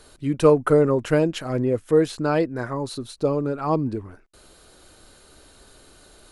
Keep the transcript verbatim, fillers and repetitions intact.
You told Colonel Trench on your first night in the House of Stone at Omdurman.